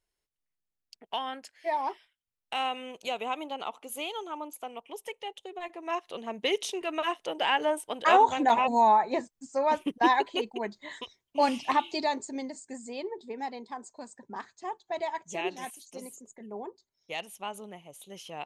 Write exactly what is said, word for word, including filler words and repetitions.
Und Ja. ähm, ja, wir haben ihn dann auch gesehen und haben uns dann noch lustig darüber gemacht und haben Bildchen gemacht und alles. Und Auch irgendwann noch, kam, oh, jetzt ist sowas, na, okay, gut. Und habt ihr dann zumindest gesehen, mit wem er den Tanzkurs gemacht hat bei der Aktion? ja, Hat das, sich das, wenigstens gelohnt? ja, das war so eine hässliche.